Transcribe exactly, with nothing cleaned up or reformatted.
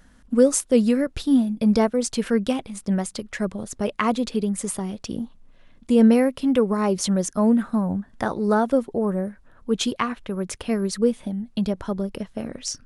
whilst the European endeavors to forget his domestic troubles by agitating society, the American derives from his own home that love of order which he afterwards carries with him into public affairs.